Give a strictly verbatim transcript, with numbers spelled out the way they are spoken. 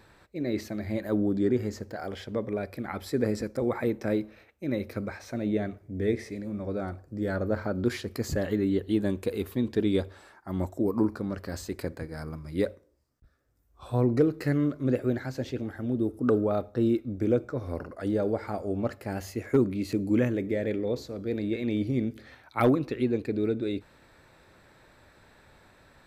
inaysan ahayn awood yari haysata al-shabaab laakiin cabsida haysata waxay tahay inay ka baxsanayaan beegsi inay u noqdaan diyaaradaha dusha ka saacidaya ciidanka infantry-ga ama kuwa dhulka markaasi ka dagaalamaya. howlgalkan madaxweyne xasan sheekh maxamuud uu ku dhawaaqay bilo ka hor ayaa waxa uu markaasi xoogiisa guulaha la gaaray loo sababeynaya inay yihiin caawinta ciidanka dowladdu ay